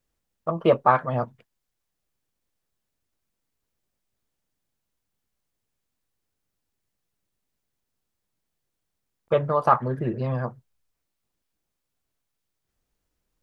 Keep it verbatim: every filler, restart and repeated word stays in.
ต้องเสียบปลั๊กไหมครับเป็นโทรศัพท์มือถือใช่ไหมครับ